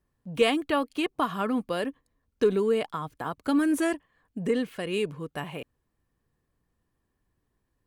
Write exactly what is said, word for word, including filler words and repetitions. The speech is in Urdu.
گینگٹاک کے پہاڑوں پر طلوع آفتاب کا منظر دل فریب ہوتا ہے۔